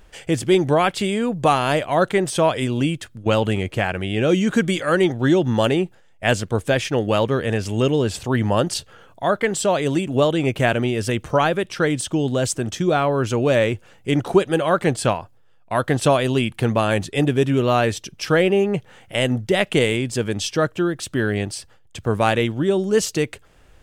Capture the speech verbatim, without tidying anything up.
It's being brought to you by Arkansas Elite Welding Academy. You know, you could be earning real money as a professional welder in as little as three months. Arkansas Elite Welding Academy is a private trade school less than two hours away in Quitman, Arkansas. Arkansas Elite combines individualized training and decades of instructor experience to provide a realistic